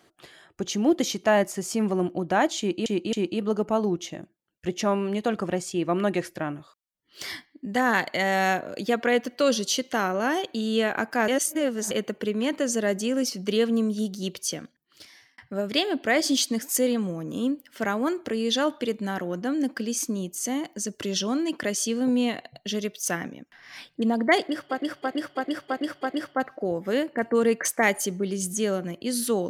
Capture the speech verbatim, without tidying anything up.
почему-то считается символом удачи и, и, и благополучия. Причем не только в России, во многих странах. Да, э, я про это тоже читала, и оказывается, эта примета зародилась в Древнем Египте. Во время праздничных церемоний фараон проезжал перед народом на колеснице, запряженной красивыми жеребцами. Иногда их, их, их, их, их, их подковы, которые, кстати, были сделаны из золота,